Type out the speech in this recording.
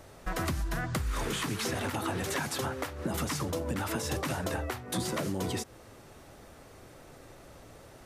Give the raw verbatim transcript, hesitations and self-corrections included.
خوش میگذره بغلت حتما، نفسم به نفست بنده تو سرمایه